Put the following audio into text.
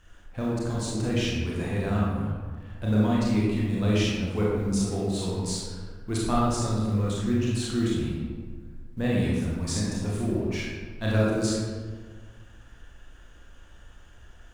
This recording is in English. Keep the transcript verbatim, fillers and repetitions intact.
held consultation with the head armourer, and the mighty accumulation of weapons of all sorts was passed under the most rigid scrutiny. Many of them were sent to the forge, and others